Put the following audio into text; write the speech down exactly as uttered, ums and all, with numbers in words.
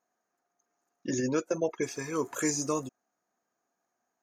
Il est notamment préféré au président du